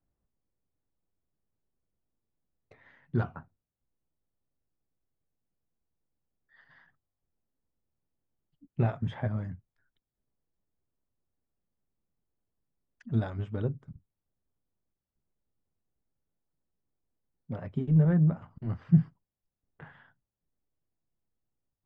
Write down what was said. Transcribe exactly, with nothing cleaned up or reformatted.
لا. لا مش حيوان. لا مش بلد. ما اكيد نبات بقى.